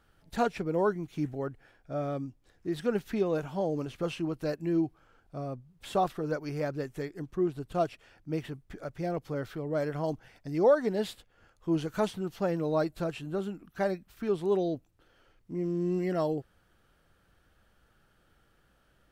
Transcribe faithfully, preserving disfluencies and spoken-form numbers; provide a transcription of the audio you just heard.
touch of an organ keyboard, um, he's going to feel at home, and especially with that new uh, software that we have that, that improves the touch, makes a, a piano player feel right at home. And the organist, who's accustomed to playing the light touch and doesn't kind of feels a little, mm, you know,